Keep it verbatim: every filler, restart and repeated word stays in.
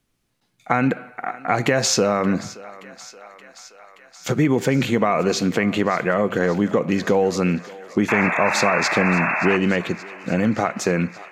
And I guess um, for people thinking about this and thinking about, yeah, okay, we've got these goals and we think offsites can really make it, an impact in,